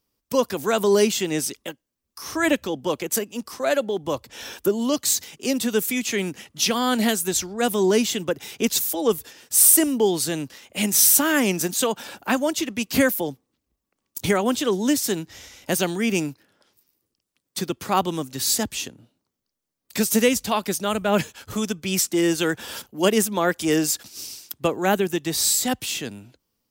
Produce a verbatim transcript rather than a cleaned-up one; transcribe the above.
book of Revelation is a critical book. It's an incredible book that looks into the future, and John has this revelation, but it's full of symbols and, and signs. And so I want you to be careful here. I want you to listen as I'm reading to the problem of deception. Because today's talk is not about who the beast is or what his mark is, but rather the deception